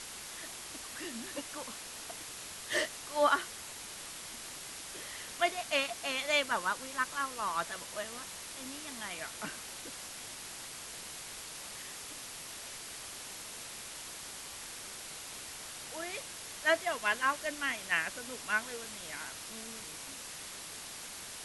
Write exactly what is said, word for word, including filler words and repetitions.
กลัวกลัวไม่ได้เอะเอะเลยแบบว่าวิรักเราหรอแต่บอกเลยว่าไอ้นี่ยังไงอ่ะอุ๊ยแล้วเดี๋ยวมาเล่ากันใหม่นะสนุกมากเลยวันนี้อ่ะอืม